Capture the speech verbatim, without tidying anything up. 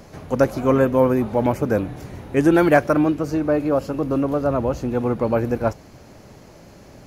কোথায় কী করলে পরামর্শ দেন। এই জন্য আমি ডাক্তার মুনতাসির ভাইকে অসংখ্য ধন্যবাদ জানাবো সিঙ্গাপুরের প্রবাসীদের কাছ